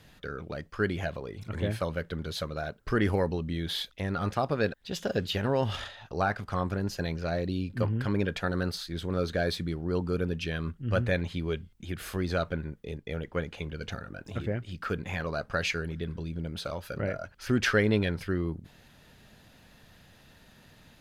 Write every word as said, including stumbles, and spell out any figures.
like pretty heavily. Okay. He fell victim to some of that pretty horrible abuse. And on top of it, just a general lack of confidence and anxiety go, mm-hmm. coming into tournaments. He was one of those guys who'd be real good in the gym, mm-hmm. but then he would he'd freeze up and in, in, when it came to the tournament. He, okay. he couldn't handle that pressure and he didn't believe in himself. And right. uh, through training and through